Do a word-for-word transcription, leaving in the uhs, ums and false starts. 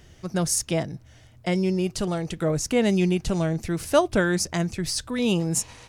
with no skin. And you need to learn to grow a skin, and you need to learn through filters and through screens